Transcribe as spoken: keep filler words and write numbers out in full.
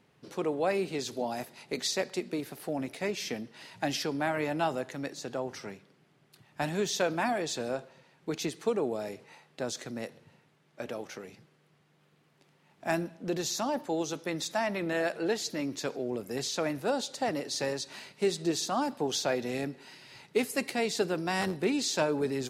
put away his wife, except it be for fornication, and shall marry another, commits adultery. And whoso marries her, which is put away, does commit adultery. And the disciples have been standing there listening to all of this. So in verse ten it says, his disciples say to him, if the case of the man be so with his